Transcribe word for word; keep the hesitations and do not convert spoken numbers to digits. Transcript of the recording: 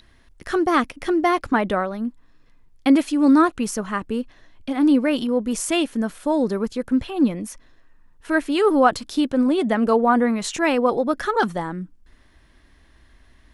Come back, come back, my darling. And if you will not be so happy, at any rate you will be safe in the fold or with your companions. For if you who ought to keep and lead them go wandering astray, what will become of them?"